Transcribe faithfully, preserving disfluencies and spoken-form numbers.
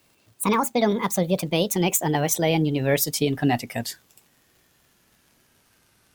Seine Ausbildung absolvierte Bay zunächst an der Wesleyan University in Connecticut.